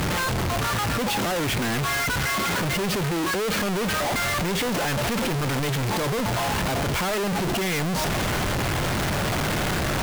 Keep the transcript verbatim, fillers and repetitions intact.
Rich Irishman completed the eight hundred meters and fifteen hundred meters double at the Paralympic Games